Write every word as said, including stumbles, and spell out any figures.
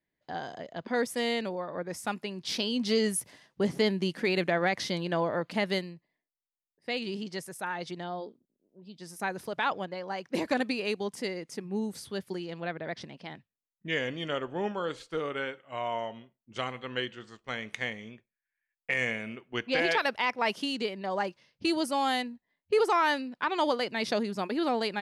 uh, a person or or there's something changes within the creative direction, you know, or, or Kevin Feige, he just decides, you know, he just decides to flip out one day. Like, they're going to be able to to move swiftly in whatever direction they can. Yeah, and, you know, the rumor is still that um, Jonathan Majors is playing Kang. And with yeah, that... he tried to act like he didn't know. Like, he was on, he was on, I don't know what late night show he was on, but he was on a late night